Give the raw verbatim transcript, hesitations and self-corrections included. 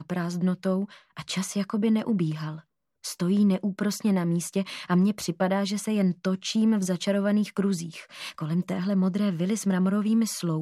a prázdnotou a čas jakoby neubíhal. Stojí neúprosně na místě a mně připadá, že se jen točím v začarovaných kruzích kolem téhle modré vily s mramorovými sloumy